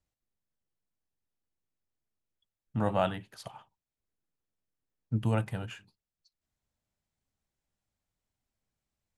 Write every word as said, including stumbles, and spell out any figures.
برافو عليك، صح. دورك يا باشا.